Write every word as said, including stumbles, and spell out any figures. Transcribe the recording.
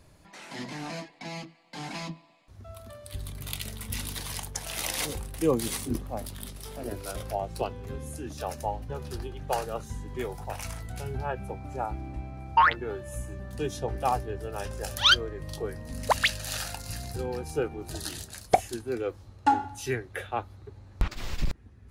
六十四块，看起来蛮划算的，有四小包，那平均一包要十六块，但是它的总价要六十四，对穷大学生来讲就有点贵，所以我会说服自己吃这个不健康。